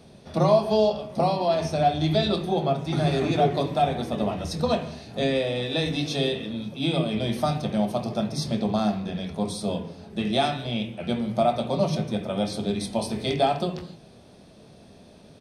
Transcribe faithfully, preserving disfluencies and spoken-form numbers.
Provo, provo a essere a livello tuo, Martina, e riraccontare questa domanda. Siccome eh, lei dice, io e noi fan ti abbiamo fatto tantissime domande nel corso degli anni, abbiamo imparato a conoscerti attraverso le risposte che hai dato,